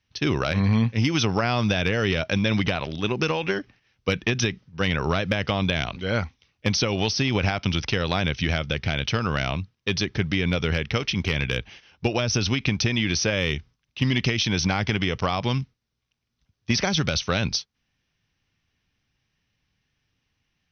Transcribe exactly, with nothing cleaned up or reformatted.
too, right? Mm-hmm. And he was around that area, and then we got a little bit older, but Idzik bringing it right back on down. Yeah. And so we'll see what happens with Carolina if you have that kind of turnaround. Idzik could be another head coaching candidate. But, Wes, as we continue to say communication is not going to be a problem, these guys are best friends.